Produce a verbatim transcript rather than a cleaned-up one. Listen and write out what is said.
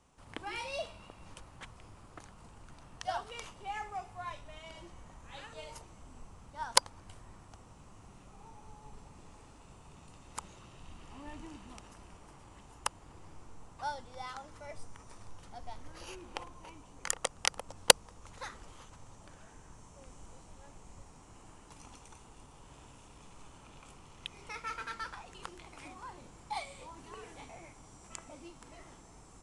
Ready? Don't get camera fright, man. I get it. Go. I'm gonna do it. Oh, do that one first? Okay.